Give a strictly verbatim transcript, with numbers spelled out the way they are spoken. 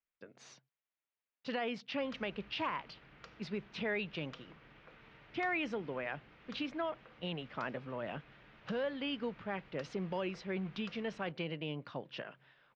Today's Changemaker Chat is with Terry Jenke. Terry is a lawyer, but she's not any kind of lawyer. Her legal practice embodies her Indigenous identity and culture,